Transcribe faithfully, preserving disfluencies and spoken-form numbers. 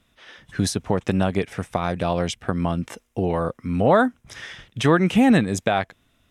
who support the Nugget for five dollars per month or more. Jordan Cannon is back